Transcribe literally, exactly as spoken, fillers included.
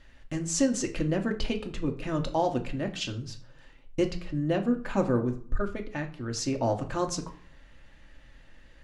And since it can never take into account all the connections, it can never cover with perfect accuracy all the consequences.